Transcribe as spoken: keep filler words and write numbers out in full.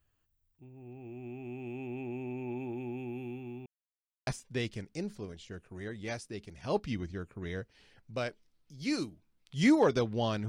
Yes, they can influence your career. Yes, they can help you with your career, but you, you are the one